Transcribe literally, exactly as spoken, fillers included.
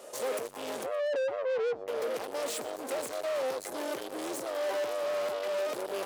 همش منتظر از دوری بیزاره